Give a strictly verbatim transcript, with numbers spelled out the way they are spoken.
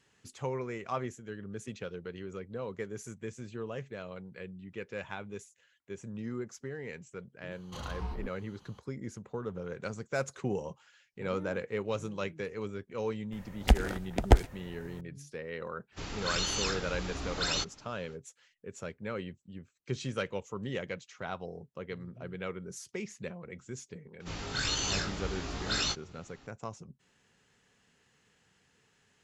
It's totally, obviously they're going to miss each other, but he was like, no, okay, this is, this is your life now. And, and you get to have this, this new experience that, and I, you know, and he was completely supportive of it. And I was like, that's cool. You know, that it, it wasn't like that. It was like, oh, you need to be here, you need to be with me, or you need to stay, or, you know, I'm sorry that I missed out on all this time. It's, it's like, no, you've, you've, because she's like, well, for me, I got to travel. Like I'm, I've been out in this space now and existing and have these other experiences. And I was like, that's awesome.